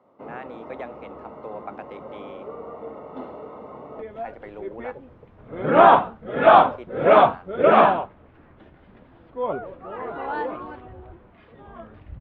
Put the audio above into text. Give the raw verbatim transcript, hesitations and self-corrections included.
หน้านี้ก็ยังเห็นทำตัวปกติดีใครจะไปรู้ล่ะคิดว่า